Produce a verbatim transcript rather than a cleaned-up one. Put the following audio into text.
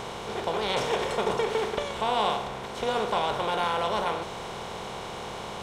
ผมเองก็เชื่อมต่อธรรมดาเราก็ทำ